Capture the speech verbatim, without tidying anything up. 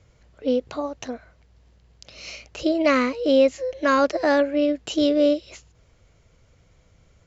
reporter. Tina is not a real T V